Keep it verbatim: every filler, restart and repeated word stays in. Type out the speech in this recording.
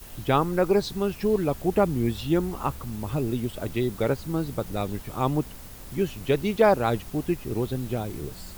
جامنگرس منٛز چھُ لکھوٹا میوٗزیم، اکھ محل یُس عجٲیب گھرس منٛز بدلاونہٕ چھُ آمُت، یُس جدیجا راجپوتٕچ روزن جاۓ ٲس۔